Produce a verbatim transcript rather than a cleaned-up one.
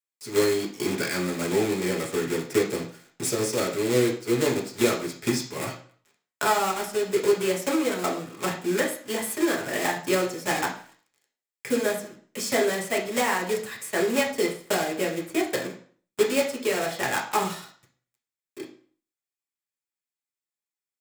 Så var det inte en enda gång under hela förra graviditeten. Men sen så här, det var ju det var något jävligt piss bara. Ja, alltså, det, och det som jag har varit mest ledsen över är att jag inte så här kunnat känna så här glädje och tacksamhet typ för graviditeten. Och det tycker jag var så här, ah.